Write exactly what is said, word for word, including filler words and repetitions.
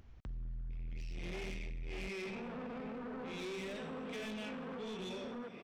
إياك نعبد